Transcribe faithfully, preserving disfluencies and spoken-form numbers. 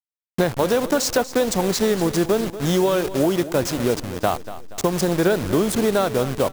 네, 어제부터 시작된 정시 모집은 이월 오일까지 이어집니다. 수험생들은 논술이나 면접,